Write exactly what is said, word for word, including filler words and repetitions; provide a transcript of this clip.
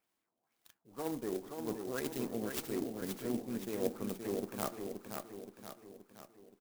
Grumbill were parading on the street and drinking beer from the beer cup.